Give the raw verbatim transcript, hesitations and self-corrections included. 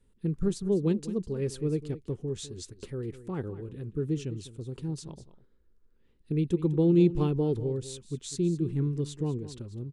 And Percival went to the place where they kept the horses that carried firewood and provisions for the castle. And he took a bony piebald horse, which seemed to him the strongest of them,